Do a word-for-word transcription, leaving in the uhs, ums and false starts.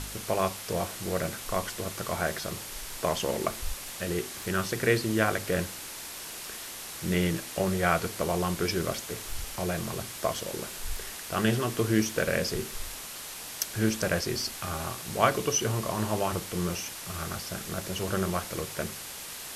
palattua vuoden kaksituhattakahdeksan tasolle. Eli finanssikriisin jälkeen niin on jääty tavallaan pysyvästi alemmalle tasolle. Tämä on niin sanottu hystereesi, hysteresis ää, vaikutus, johon on havahduttu myös ää, näissä, näiden suhdannevaihteluiden